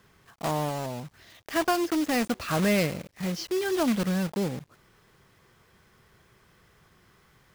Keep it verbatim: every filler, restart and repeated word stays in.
어 타 방송사에서 밤에 한 십 년 정도를 하고